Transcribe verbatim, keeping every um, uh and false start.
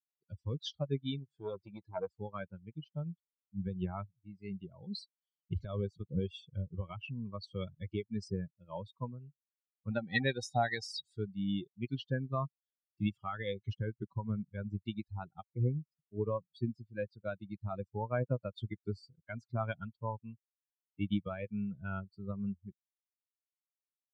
Erfolgsstrategien für digitale Vorreiter im Mittelstand? Und wenn ja, wie sehen die aus? Ich glaube, es wird euch äh, überraschen, was für Ergebnisse rauskommen. Und am Ende des Tages für die Mittelständler, die die Frage gestellt bekommen, werden sie digital abgehängt oder sind sie vielleicht sogar digitale Vorreiter? Dazu gibt es ganz klare Antworten, die die beiden äh, zusammen mit